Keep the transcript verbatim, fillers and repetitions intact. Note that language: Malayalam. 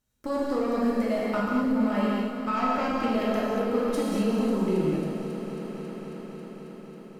തുറമുഖത്തിന് അഭിമുഖമായി ആൾക്കാർക്കില്ലാത്ത ഒരു കൊച്ചു ദ്വീപ് കൂടിയുണ്ട്.